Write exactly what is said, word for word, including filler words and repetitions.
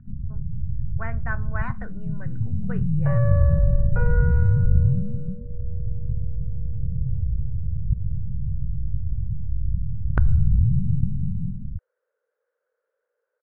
Quan tâm quá tự nhiên mình cũng bị